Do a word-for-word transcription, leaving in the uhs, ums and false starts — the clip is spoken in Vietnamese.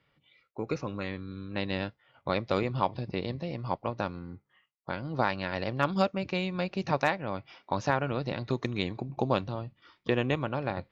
của cái phần mềm này nè, rồi em tự em học thôi, thì em thấy em học đâu tầm khoảng vài ngày là em nắm hết mấy cái mấy cái thao tác rồi, còn sau đó nữa thì ăn thua kinh nghiệm của của mình thôi. Cho nên nếu mà nói là